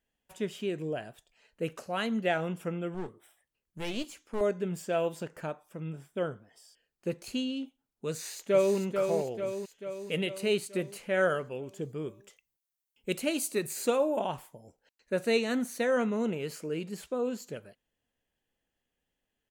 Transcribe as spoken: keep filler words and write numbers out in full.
After she had left, they climbed down from the roof. They each poured themselves a cup from the thermos. The tea was stone, stone cold, stone, stone, and it tasted stone, terrible to boot. It tasted so awful that they unceremoniously disposed of it.